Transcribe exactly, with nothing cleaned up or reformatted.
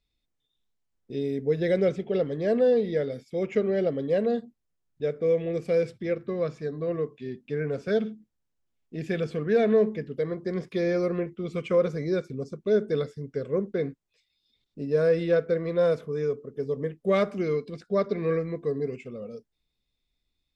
Eh, voy llegando a las cinco de la mañana y a las ocho o nueve de la mañana ya todo el mundo está despierto haciendo lo que quieren hacer. Y se les olvida, ¿no? Que tú también tienes que dormir tus ocho horas seguidas. Si no se puede, te las interrumpen. Y ya ahí ya terminas jodido, porque dormir cuatro y otros cuatro no es lo mismo que dormir ocho, la verdad.